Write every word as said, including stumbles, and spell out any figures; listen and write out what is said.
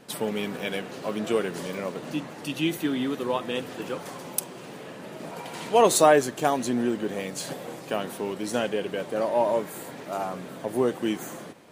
for me, and, and I've enjoyed every minute of it. Did, did you feel you were the right man for the job? What I'll say is that Callum's in really good hands going forward. There's no doubt about that. I, I've um, I've worked with